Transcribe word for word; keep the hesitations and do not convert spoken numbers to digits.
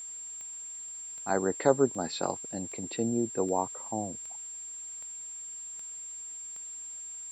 I recovered myself and continued the walk home.